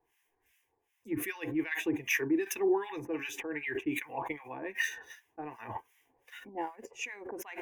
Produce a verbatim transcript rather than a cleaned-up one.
you feel like you've actually contributed to the world instead of just turning your cheek and walking away. I don't know. No, it's true, because, like,